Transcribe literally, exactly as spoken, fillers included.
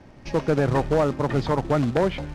que derrocó al profesor Juan Bosch